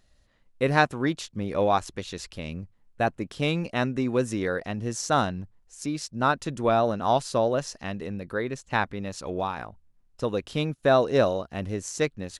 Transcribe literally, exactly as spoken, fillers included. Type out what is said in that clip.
It hath reached me, O auspicious king, that the king and the wazir and his son ceased not to dwell in all solace and in the greatest happiness a while, till the king fell ill and his sickness